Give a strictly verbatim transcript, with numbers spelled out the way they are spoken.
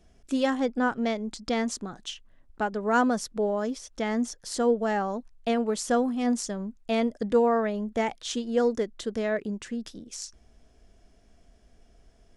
Thea had not meant to dance much, but the Ramos boys danced so well and were so handsome and adoring that she yielded to their entreaties.